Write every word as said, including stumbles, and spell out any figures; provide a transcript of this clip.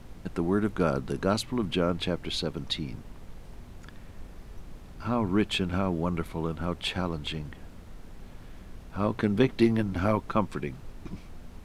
at the Word of God, the Gospel of John, chapter seventeen. How rich and how wonderful and how challenging, how convicting and how comforting.